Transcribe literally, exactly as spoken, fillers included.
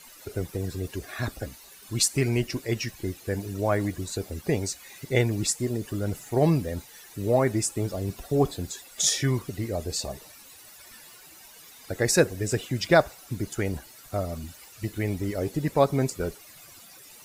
certain things need to happen. We still need to educate them why we do certain things, and we still need to learn from them why these things are important to the other side. Like I said, there's a huge gap between um, between the I T departments, the